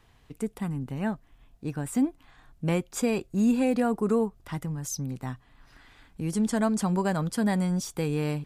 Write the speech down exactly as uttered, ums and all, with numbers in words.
뜻하는데요. 이것은 매체 이해력으로 다듬었습니다. 요즘처럼 정보가 넘쳐나는 시대에